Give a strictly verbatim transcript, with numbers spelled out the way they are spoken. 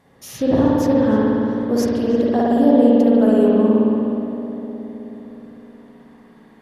Sirhan Sirhan was killed a year later by a mob.